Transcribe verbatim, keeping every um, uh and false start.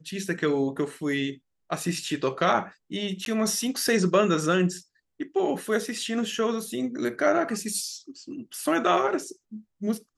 artista que eu, que eu fui assistir tocar e tinha umas cinco, seis bandas antes. E, pô, fui assistindo os shows assim, caraca, esse som é da hora, essa música